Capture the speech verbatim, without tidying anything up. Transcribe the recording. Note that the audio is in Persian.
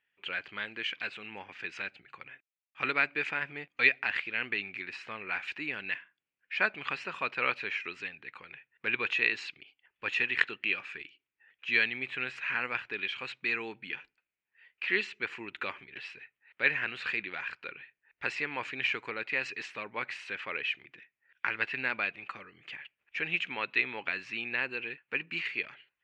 قدرتمندش از اون محافظت میکنن. حالا باید بفهمه آیا اخیراً به انگلستان رفته یا نه. شاید میخواسته خاطراتش رو زنده کنه، ولی با چه اسمی، با چه ریخت و قیافه‌ای. جیانی میتونست هر وقت دلش خواست بره و بیاد. کریس به فرودگاه میرسه، ولی هنوز خیلی وقت داره. پس یه مافین شکلاتی از استارباکس سفارش میده. البته نباید این کار رو میکرد، چون هیچ ماده مغذی نداره، ولی بی خیال.